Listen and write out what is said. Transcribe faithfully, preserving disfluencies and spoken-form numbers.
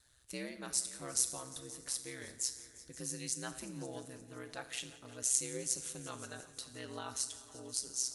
Theory must correspond with experience, because it is nothing more than the reduction of a series of phenomena to their last causes.